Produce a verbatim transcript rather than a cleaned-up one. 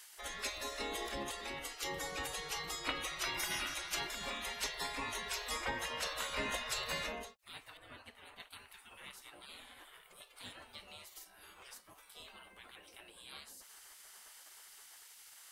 Ikan jenis mas koki merupakan ikan hias